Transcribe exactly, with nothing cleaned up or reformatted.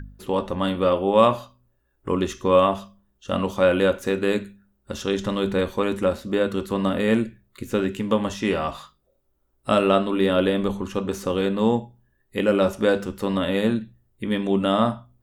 צורת המים והרוח, לא לשכוח שאנו חיילי הצדק, אשר יש לנו את היכולת להשביע את רצון האל כצדיקים במשיח. אל לנו להיעלם בחולשות בשרנו, אלא להשביע את רצון האל עם אמונה